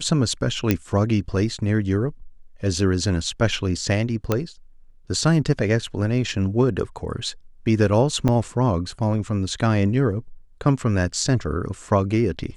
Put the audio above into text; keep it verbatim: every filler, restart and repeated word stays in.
some especially froggy place near Europe, as there is an especially sandy place? The scientific explanation would, of course, be that all small frogs falling from the sky in Europe come from that center of frogeity.